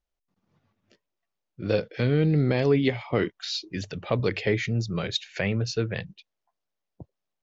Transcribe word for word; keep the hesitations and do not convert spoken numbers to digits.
The Ern Malley hoax is the publication's most famous event.